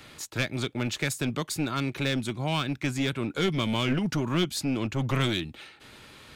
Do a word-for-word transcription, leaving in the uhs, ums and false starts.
Strecken sich mensch kästen Büchsen an, klemmen sich Haar ins Gesicht und öben mal Luto rülpsen und to grölen.